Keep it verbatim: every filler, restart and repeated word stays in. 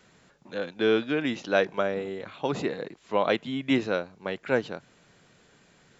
the the girl is like my how say ah from I T E days ah my crush ah